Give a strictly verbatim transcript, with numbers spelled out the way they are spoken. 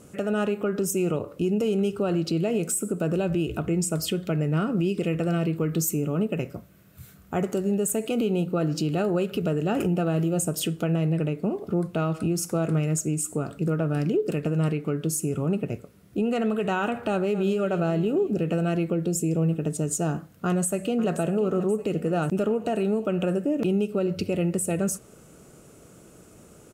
greater than or equal to zero. இந்த இன்இக்வாலிட்டியில் எக்ஸுக்கு பதிலாக v அப்படின்னு சப்ஸ்டியூட் பண்ணினா v greater than or equal to ஜீரோன்னு கிடைக்கும். அடுத்தது இந்த செகண்ட் இன்இக்வாலிட்டியில் ஒய்க்கு பதிலாக இந்த வேல்யூவை சப்ஸ்டியூட் பண்ணால் என்ன கிடைக்கும்? Root of u square minus V square இதோட value greater than or equal to ஜீரோன்னு கிடைக்கும். இங்கே நமக்கு டேரெக்டாகவே வியோட value greater than or equal to ஜீரோன்னு கிடைச்சாச்சா? ஆனால் செகண்டில் பாருங்கள் ஒரு ரூட் இருக்குதா? இந்த ரூட்டை ரிமூவ் பண்ணுறதுக்கு இன்இக்வாலிட்டிக்கு ரெண்டு சைடும்